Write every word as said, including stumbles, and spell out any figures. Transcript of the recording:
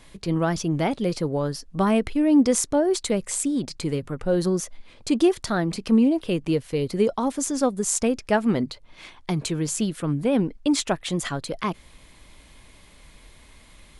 in writing that letter was by appearing disposed to accede to their proposals, to give time to communicate the affair to the officers of the state government, and to receive from them instructions how to act.